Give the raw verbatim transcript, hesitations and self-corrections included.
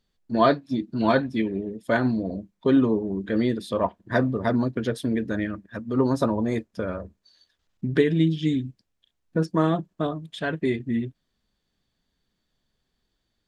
مؤدي مؤدي وفاهم وكله جميل الصراحة. بحب بحب مايكل جاكسون جدا يعني. بحب له مثلا أغنية بيلي جي، اسمها آه، مش عارف ايه دي.